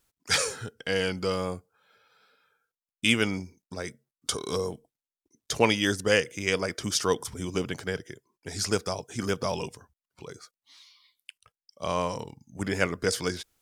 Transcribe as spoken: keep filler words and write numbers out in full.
and uh, even like t- uh, twenty years back, he had like two strokes when he was living in Connecticut, and he's lived all he lived all over the place. Um, we didn't have the best relationship.